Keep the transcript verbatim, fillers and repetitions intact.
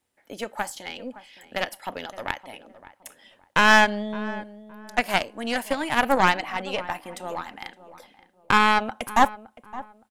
you're questioning that it's probably not the right thing. Um, okay, when you're feeling out of alignment, how do you get back into alignment? Um, it's often